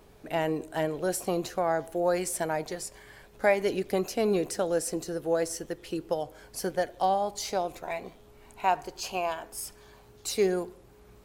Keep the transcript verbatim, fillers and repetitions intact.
and, and listening to our voice. And I just pray that you continue to listen to the voice of the people so that all children have the chance to